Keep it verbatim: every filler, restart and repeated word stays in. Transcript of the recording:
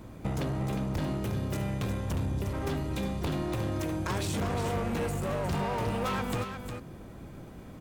I sure miss the home life.